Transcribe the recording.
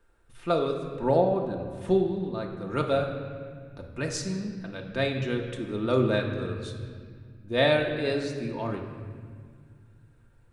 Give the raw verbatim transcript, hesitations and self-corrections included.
floweth broad and full like the river, a blessing and a danger to the lowlanders. There is the origin.